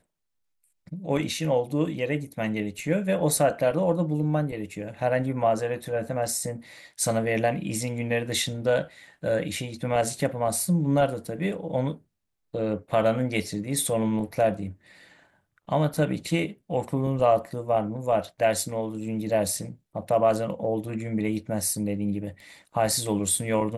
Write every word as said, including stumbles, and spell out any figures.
O işin olduğu yere gitmen gerekiyor ve o saatlerde orada bulunman gerekiyor. Herhangi bir mazeret üretemezsin. Sana verilen izin günleri dışında e, işe gitmemezlik yapamazsın. Bunlar da tabii onu e, paranın getirdiği sorumluluklar diyeyim. Ama tabii ki okulun rahatlığı var mı? Var. Dersin olduğu gün girersin. Hatta bazen olduğu gün bile gitmezsin dediğin gibi. Halsiz olursun, yorgun